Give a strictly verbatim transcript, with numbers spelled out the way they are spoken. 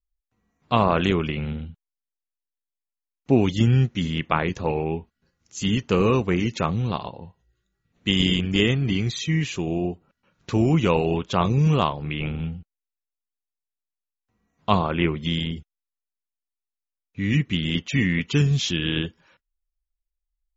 二六零，不因彼白头，即得为长老。彼年龄虚熟，徒有长老名。二六一，于彼具真实，